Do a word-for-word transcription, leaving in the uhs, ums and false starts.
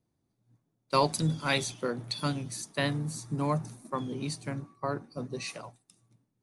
Dalton Iceberg Tongue extends north from the eastern part of the shelf.